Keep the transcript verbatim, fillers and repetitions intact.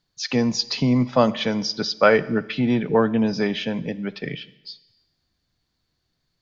Skin's team functions despite repeated organization invitations.